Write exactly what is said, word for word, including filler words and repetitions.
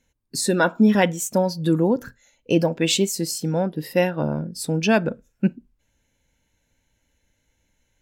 se maintenir à distance de l'autre et d'empêcher ce ciment de faire euh, son job.